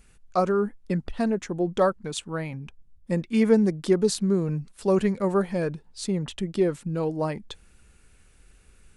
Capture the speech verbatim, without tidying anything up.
Utter, impenetrable darkness reigned, and even the gibbous moon floating overhead seemed to give no light.